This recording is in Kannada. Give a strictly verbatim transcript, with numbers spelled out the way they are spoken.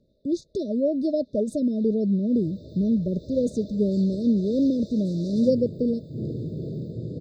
ಇಷ್ಟು ಅಯೋಗ್ಯವಾಗಿ ಕೆಲಸ ಮಾಡಿರೋದು ನೋಡಿ ನಂಗೆ ಬರ್ತಿರೋ ಸಿಟ್ಟಿಗೆ ನಾನು ಏನು ಮಾಡ್ತೀನೋ ನನಗೆ ಗೊತ್ತಿಲ್ಲ.